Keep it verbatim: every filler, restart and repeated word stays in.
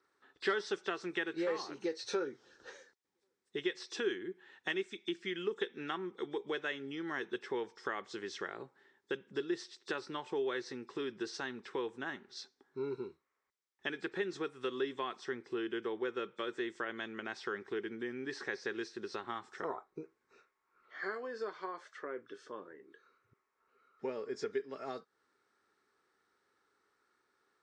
Joseph doesn't get a tribe. Yes, he gets two. He gets two, and if you, if you look at num where they enumerate the twelve tribes of Israel, the the list does not always include the same twelve names. Mm-hmm. And it depends whether the Levites are included or whether both Ephraim and Manasseh are included. And in this case, they're listed as a half tribe. Right. How is a half tribe defined? Well, it's a bit like. Uh,